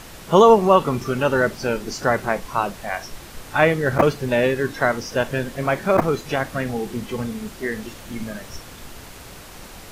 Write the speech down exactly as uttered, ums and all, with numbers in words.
Hello and welcome to another episode of the Stride Pipe Podcast. I am your host and editor, Travis Steffen, and my co-host Jack Lane will be joining me here in just a few minutes.